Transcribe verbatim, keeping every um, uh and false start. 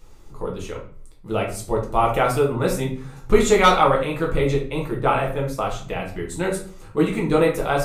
record the show. If you'd like to support the podcast other than listening, please check out our Anchor page at anchor.fm slash dadsbeardsnerds, where you can donate to us